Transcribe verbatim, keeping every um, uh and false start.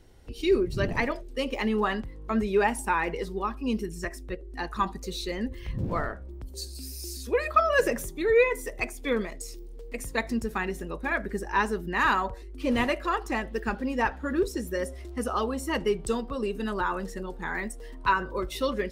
huge. Like, I don't think anyone from the U S side is walking into this expe- uh, competition or what do you call this? Experience? Experiment. Expecting to find a single parent, because as of now, Kinetic Content, the company that produces this, has always said they don't believe in allowing single parents um, or children